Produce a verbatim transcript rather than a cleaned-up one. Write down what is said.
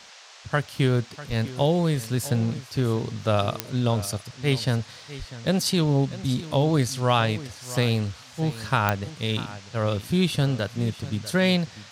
percute and always listen to the lungs of the patient, and she will be always right saying who had a pleural effusion that needed to be drained